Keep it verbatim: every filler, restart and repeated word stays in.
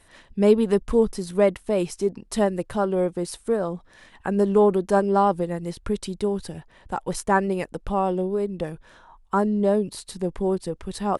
Maybe the porter's red face didn't turn the colour of his frill, and the Lord of Dunlavin and his pretty daughter, that was standing at the parlour window, unknowns to the porter, put out